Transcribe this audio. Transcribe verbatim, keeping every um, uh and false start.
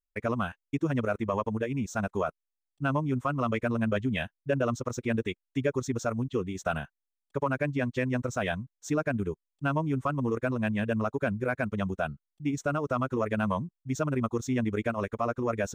mereka lemah, itu hanya berarti bahwa pemuda ini sangat kuat. Namong Yunfan melambaikan lengan bajunya, dan dalam sepersekian detik, tiga kursi besar muncul di istana. Keponakan Jiang Chen yang tersayang, silakan duduk. Namong Yunfan mengulurkan lengannya dan melakukan gerakan penyambutan. Di istana utama keluarga Namong, bisa menerima kursi yang diberikan oleh kepala keluarga